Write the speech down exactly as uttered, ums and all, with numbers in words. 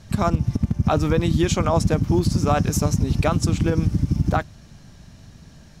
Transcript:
kann. Also wenn ihr hier schon aus der Puste seid, ist das nicht ganz so schlimm. Da